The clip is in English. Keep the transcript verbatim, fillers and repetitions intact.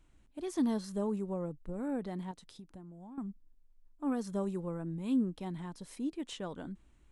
It isn't as though you were a bird and had to keep them warm, or as though you were a mink and had to feed your children.